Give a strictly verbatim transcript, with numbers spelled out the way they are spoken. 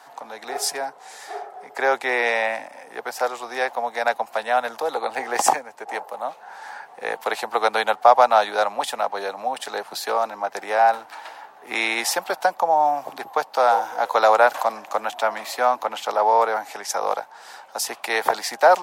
con la iglesia. Creo que, yo pensaba el otro día como que han acompañado en el duelo con la iglesia en este tiempo, ¿no? Eh, por ejemplo, cuando vino el Papa nos ayudaron mucho, nos apoyaron mucho en la difusión, en material, y siempre están como dispuestos a, a colaborar con, con nuestra misión, con nuestra labor evangelizadora. Así que felicitarlos.